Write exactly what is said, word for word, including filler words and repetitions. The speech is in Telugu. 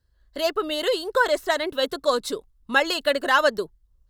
రేపు మీరు ఇంకో రెస్టారెంట్ వెతుక్కోవచ్చు, మళ్ళీ ఇక్కడికి రావద్దు.